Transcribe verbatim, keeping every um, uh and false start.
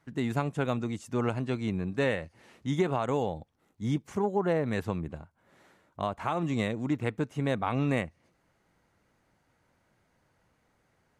그때 유상철 감독이 지도를 한 적이 있는데 이게 바로 이 프로그램에서입니다. 어, 다음 중에 우리 대표팀의 막내